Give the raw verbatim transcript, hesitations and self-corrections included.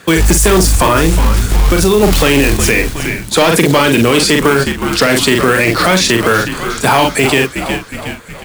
It sounds fine, but it's a little plain and thin. So I like to combine the noise shaper, drive shaper, and crush shaper to help make it